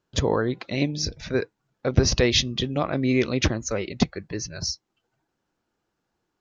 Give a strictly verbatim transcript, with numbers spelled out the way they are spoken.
The aims of the station did not immediately translate into good business.